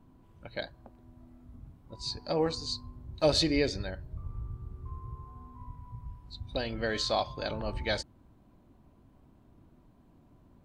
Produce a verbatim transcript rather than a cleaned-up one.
Okay. Let's see. Oh, where's this? Oh, C D is in there. It's playing very softly. I don't know if you guys...